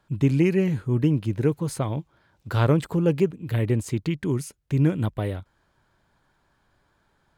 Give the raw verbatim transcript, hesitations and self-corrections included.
ᱫᱤᱞᱞᱤ ᱨᱮ ᱦᱩᱰᱤᱧ ᱜᱤᱫᱽᱨᱟᱹ ᱠᱚ ᱥᱟᱶ ᱜᱷᱟᱨᱚᱸᱡᱽ ᱠᱚ ᱞᱟᱹᱜᱤᱫ ᱜᱟᱭᱰᱮᱰ ᱥᱤᱴᱤ ᱴᱩᱨᱥ ᱛᱤᱱᱟᱹᱜ ᱱᱟᱯᱟᱭᱟ !